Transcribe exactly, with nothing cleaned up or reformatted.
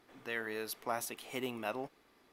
there is plastic hitting metal.